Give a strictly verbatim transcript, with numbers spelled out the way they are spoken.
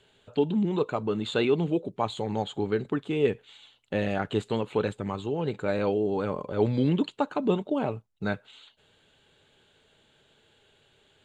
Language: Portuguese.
todo mundo acabando. Isso aí eu não vou culpar só o nosso governo, porque é, a questão da floresta amazônica é o, é, o é o mundo que tá acabando com ela, né?